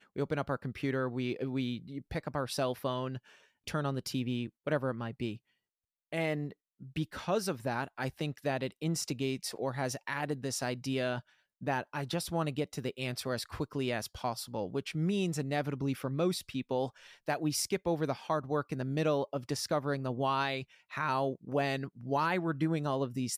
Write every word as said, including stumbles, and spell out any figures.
we open up our computer, we we pick up our cell phone, turn on the T V, whatever it might be. And because of that, I think that it instigates or has added this idea that I just want to get to the answer as quickly as possible, which means inevitably for most people that we skip over the hard work in the middle of discovering the why, how, when, why we're doing all of these